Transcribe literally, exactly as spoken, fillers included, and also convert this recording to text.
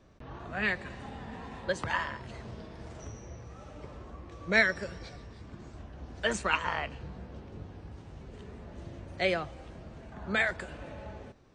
America, let's ride. America, let's ride. Hey, y'all. America.